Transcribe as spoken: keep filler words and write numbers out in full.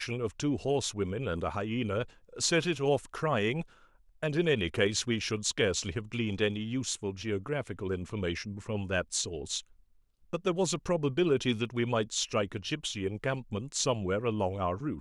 of two horsewomen and a hyena set it off crying, and in any case we should scarcely have gleaned any useful geographical information from that source. But there was a probability that we might strike a gypsy encampment somewhere along our route.